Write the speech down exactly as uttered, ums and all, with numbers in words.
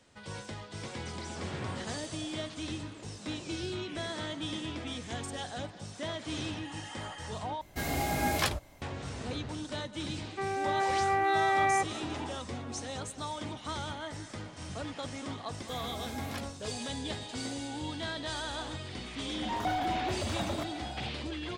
هديتي بإيماني بها سأبتدي غيب غدي وإخلاصي له سيصنع المحال فانتظر الأبطال دوما يأتوننا في قلوبهم كل